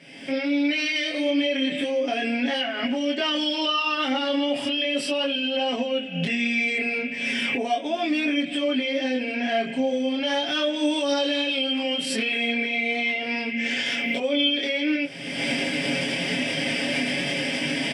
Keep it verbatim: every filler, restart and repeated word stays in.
إني أمرت أن أعبد الله مخلصا له الدين وأمرت لأن أكون أول المسلمين قل إن